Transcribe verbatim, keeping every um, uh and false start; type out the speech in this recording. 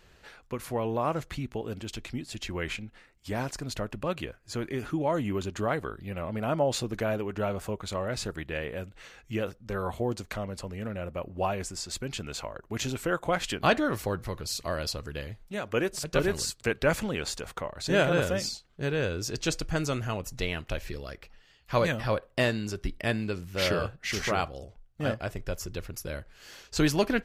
But for a lot of people in just a commute situation, yeah, it's going to start to bug you. So it, who are you as a driver? You know, I mean, I'm also the guy that would drive a Focus R S every day, and yet there are hordes of comments on the internet about why is the suspension this hard, which is a fair question. I drive a Ford Focus R S every day. Yeah, but it's but it's definitely a stiff car. Same yeah, kind it of is. Thing. It is. It just depends on how it's damped, I feel like. How it yeah. how it ends at the end of the sure, sure, travel. Sure. Yeah. I, I think that's the difference there. So he's looking at